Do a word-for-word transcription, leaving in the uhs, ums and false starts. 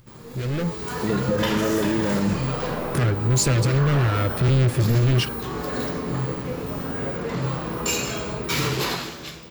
يلا يلا بينا. طيب بص يا زلمه، انا في في دماغي